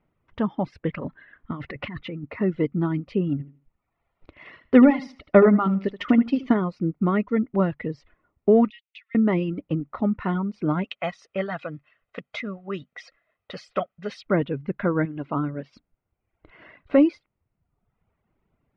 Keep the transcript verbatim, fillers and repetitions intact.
to hospital after catching COVID nineteen. The rest are among the twenty thousand migrant workers ordered to remain in compounds like S eleven for two weeks to stop the spread of the coronavirus. Faced